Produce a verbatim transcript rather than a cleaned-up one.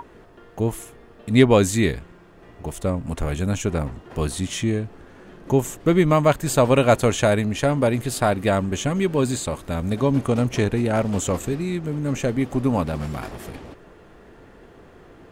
گفت این یه بازیه. گفتم متوجه نشدم بازی چیه؟ گفت ببین من وقتی سوار قطار شهری میشم برای اینکه سرگرم بشم یه بازی ساختم، نگاه میکنم چهره هر مسافری ببینم شبیه کدوم آدم معروفه.